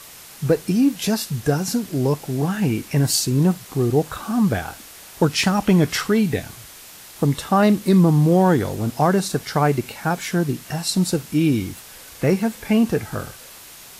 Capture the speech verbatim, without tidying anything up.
But Eve just doesn't look right in a scene of brutal combat, or chopping a tree down. From time immemorial, when artists have tried to capture the essence of Eve, they have painted her